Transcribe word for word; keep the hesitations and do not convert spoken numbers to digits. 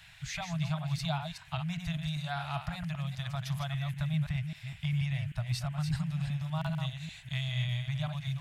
riusciamo, diciamo così, a, a mettervi a, a prenderlo e te le faccio fare direttamente in diretta. Mi sta mandando delle domande, eh, vediamo dei